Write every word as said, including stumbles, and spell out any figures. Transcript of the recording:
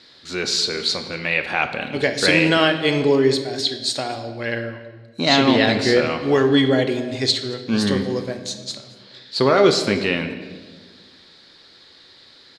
exists, so something may have happened. Okay, right? So not Inglourious Basterds style where yeah, should I don't be accurate. Think so. We're rewriting history, historical mm. events and stuff. So what I was thinking,